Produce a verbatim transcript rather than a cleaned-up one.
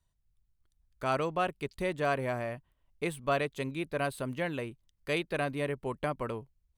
ਕਾਰੋਬਾਰ ਕਿੱਥੇ ਜਾ ਰਿਹਾ ਹੈ, ਇਸ ਬਾਰੇ ਚੰਗੀ ਤਰ੍ਹਾਂ ਸਮਝਣ ਲਈ ਕਈ ਤਰ੍ਹਾਂ ਦੀਆਂ ਰਿਪੋਰਟਾਂ ਪੜ੍ਹੋ।